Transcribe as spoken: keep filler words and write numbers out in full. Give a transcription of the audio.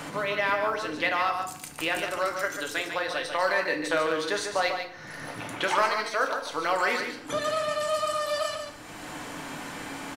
for eight hours and get off the end of the road trip to the same place I started, and so it was just like, just running in circles for no reason.